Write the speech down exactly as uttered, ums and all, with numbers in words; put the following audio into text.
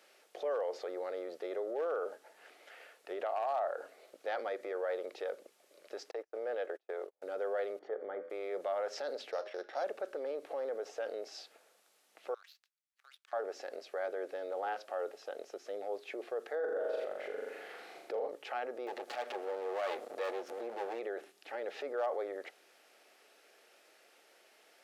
plural, so you want to use data were, data are. That might be a writing tip. This takes a minute or two. Another writing tip might be about a sentence structure. Try to put the main point of a sentence first, first part of a sentence rather than the last part of the sentence. The same holds true for a paragraph structure. Don't try to be a detective when you write. That is, leave the reader trying to figure out what you're